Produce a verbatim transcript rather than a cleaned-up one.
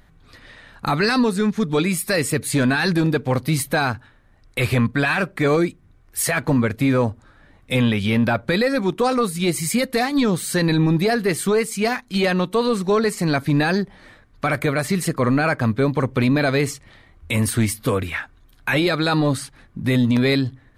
Hablamos de un futbolista excepcional, de un deportista ejemplar que hoy se ha convertido en leyenda. Pelé debutó a los diecisiete años en el Mundial de Suecia y anotó dos goles en la final para que Brasil se coronara campeón por primera vez en su historia. Ahí hablamos del nivel